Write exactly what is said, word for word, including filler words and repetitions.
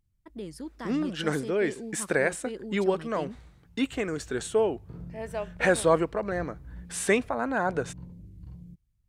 Um de nós dois estressa e o outro não. E quem não estressou, resolve o problema, sem falar nada.